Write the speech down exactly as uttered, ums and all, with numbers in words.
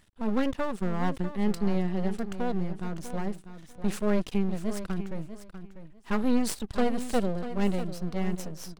I went over all that Antonia had ever told me about his life before he came to this country, how he used to play the fiddle at weddings and dances,